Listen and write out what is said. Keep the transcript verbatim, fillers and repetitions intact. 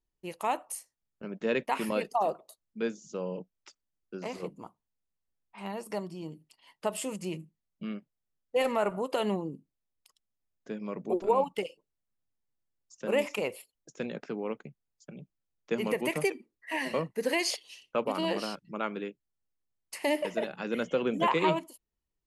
تحقيقات. انا مديها لك ما... تحقيقات. بالظبط. اي بالظبط. خدمة. احنا ناس جامدين. طب شوف دي. امم ت مربوطة نون، ت مربوطة وواو نون. ت، استني ر است- كاف. استني اكتب وراكي. استني. ت انت مربوطة. بتكتب؟ اه بتغش طبعا، ما انا بتغش. ما انا اعمل ايه؟ عايزين عايزين استخدم لا ذكائي. حاول تف-